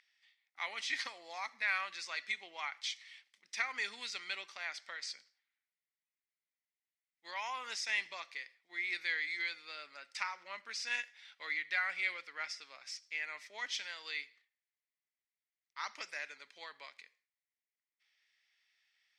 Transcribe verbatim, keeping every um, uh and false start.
I want you to walk down just like people watch. Tell me, who is a middle-class person? We're all in the same bucket. We're either you're the, the top one percent or you're down here with the rest of us. And unfortunately, I put that in the poor bucket.